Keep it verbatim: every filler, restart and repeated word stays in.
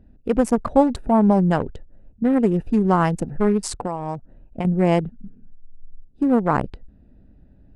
It was a cold formal note, merely a few lines of hurried scrawl, and read, "You were right.